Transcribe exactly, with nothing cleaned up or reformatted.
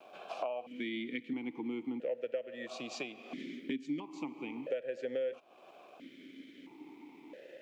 of the ecumenical movement of the W C C. It's not something that has emerged